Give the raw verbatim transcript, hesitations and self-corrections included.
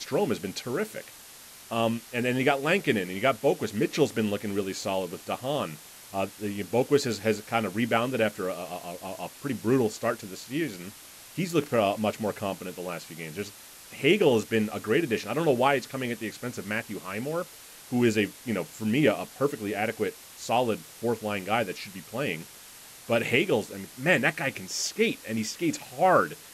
Strome has been terrific. Um, and then you got Lankinen, and you got Boqvist. Mitchell's been looking really solid with DeHaan. Uh, the, Boqvist has, has kind of rebounded after a, a, a pretty brutal start to the season. He's looked uh, much more competent the last few games. There's, Hagel has been a great addition. I don't know why it's coming at the expense of Matthew Highmore, who is a, you know, for me, a, a perfectly adequate, solid fourth-line guy that should be playing. But Hagel's, I mean, man, that guy can skate, and he skates hard.